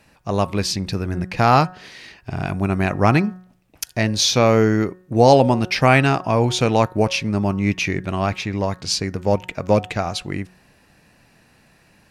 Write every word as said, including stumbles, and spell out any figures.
I love listening to them in the car uh, and when I'm out running. And so while I'm on the trainer, I also like watching them on YouTube, and I actually like to see the vod- vodcast where you've